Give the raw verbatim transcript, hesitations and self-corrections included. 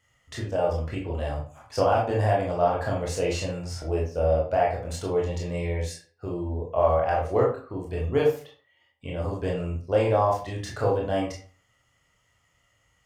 two thousand people now. So I've been having a lot of conversations with uh, backup and storage engineers who are out of work, who've been riffed, you know, who've been laid off due to COVID nineteen.